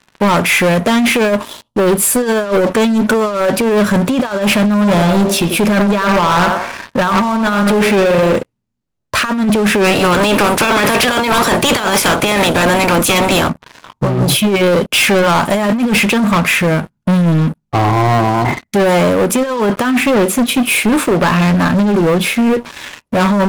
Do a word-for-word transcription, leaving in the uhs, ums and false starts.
不好吃。但是有一次我跟一个就是很地道的山东人一起去他们家玩，然后呢就是他们就是有那种专门他知道那种很地道的小店里边的那种煎饼，我们去吃了，哎呀那个是真好吃。嗯哦，对，我记得我当时有一次去曲阜吧还是哪那个旅游区，然后